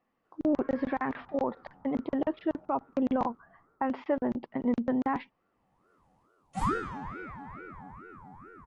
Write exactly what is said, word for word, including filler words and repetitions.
Cool is ranked fourth in intellectual property law and seventh in international.